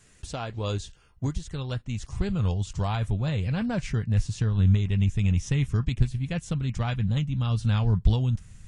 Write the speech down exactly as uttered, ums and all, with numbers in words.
side was, we're just going to let these criminals drive away. And I'm not sure it necessarily made anything any safer, because if you got somebody driving ninety miles an hour, blowing